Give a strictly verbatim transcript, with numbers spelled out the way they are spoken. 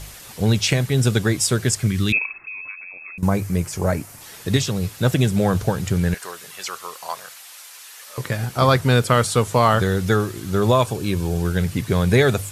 Only champions of the Great Circus can be lead. Might makes right. Additionally, nothing is more important to a Minotaur than his or her honor. Okay, I like Minotaurs so far. They're they're they're lawful evil. We're going to keep going. They are the